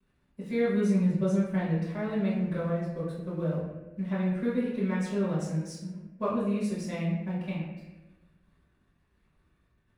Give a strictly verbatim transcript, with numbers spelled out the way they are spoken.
The fear of losing his bosom friend entirely made him go at his books with a will, and having proved that he could master the lessons, what was the use of saying, "I can't"?